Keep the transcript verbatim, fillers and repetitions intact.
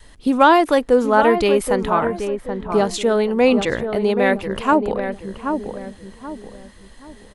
He rides like those latter-day centaurs, the Australian Ranger and the American cowboy.